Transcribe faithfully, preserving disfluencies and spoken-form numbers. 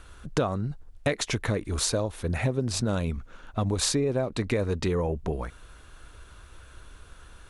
Done. Extricate yourself in heaven's name, and we'll see it out together, dear old boy.